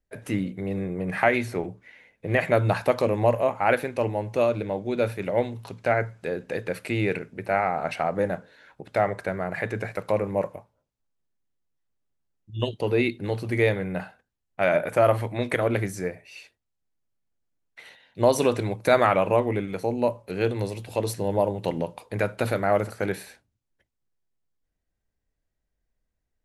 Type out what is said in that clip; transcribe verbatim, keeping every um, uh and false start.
دلوقتي من من حيث ان احنا بنحتقر المرأة. عارف انت المنطقة اللي موجودة في العمق بتاع الت- التفكير بتاع شعبنا وبتاع مجتمعنا، حتة احتقار المرأة. النقطة دي النقطة دي جاية منها. أه، تعرف ممكن اقول لك ازاي؟ نظرة المجتمع للرجل اللي طلق غير نظرته خالص للمرأة المطلقة. انت هتتفق معايا ولا تختلف؟